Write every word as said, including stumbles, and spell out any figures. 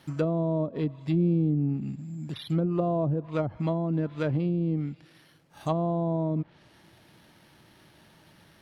داء الدین. بسم الله الرحمن الرحیم. حام